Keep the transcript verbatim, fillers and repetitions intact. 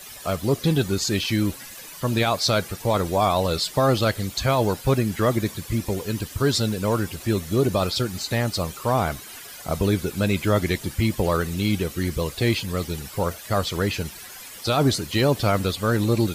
I've looked into this issue from the outside for quite a while. As far as I can tell, we're putting drug-addicted people into prison in order to feel good about a certain stance on crime. I believe that many drug-addicted people are in need of rehabilitation rather than incarceration. It's obvious that jail time does very little to